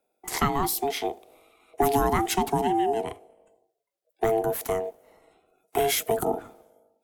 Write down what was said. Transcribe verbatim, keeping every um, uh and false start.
خلاص میشه. مگه آدم چطوری میمیره؟ من گفتم بهش بگو